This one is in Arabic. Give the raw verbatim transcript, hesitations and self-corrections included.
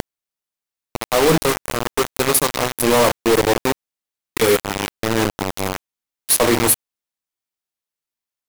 حاولت مثلا انزل العب كوره برضه، صحابي